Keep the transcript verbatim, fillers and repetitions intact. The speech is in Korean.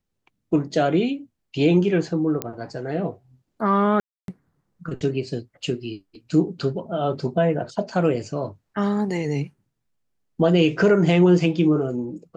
불짜리 비행기를 선물로 받았잖아요. 아, 그 저기서 저기 두, 두, 아, 두바이가 카타르에서 아, 네네. 만약에 그런 행운 생기면은